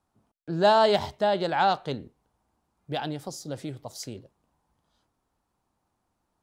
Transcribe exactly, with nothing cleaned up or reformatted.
لا يحتاج العاقل بأن يفصل فيه تفصيلا.